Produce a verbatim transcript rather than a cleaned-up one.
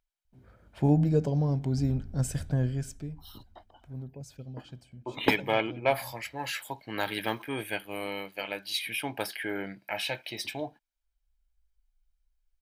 Faut obligatoirement imposer une- un certain respect pour ne pas se faire marcher dessus. Je sais pas Ok, si t'es bah d'accord là avec moi. franchement, je crois qu'on arrive un peu vers, euh, vers la discussion parce que à chaque question,